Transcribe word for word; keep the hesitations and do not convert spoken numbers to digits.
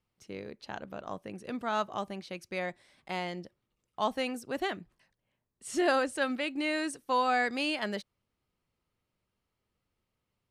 to chat about all things improv, all things Shakespeare, and all things with him. So some big news for me and the